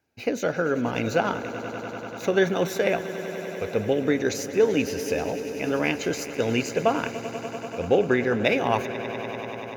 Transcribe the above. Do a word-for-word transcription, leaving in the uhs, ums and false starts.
his or her mind's eye. So there's no sale. But the bull breeder still needs to sell, and the rancher still needs to buy. The bull breeder may offer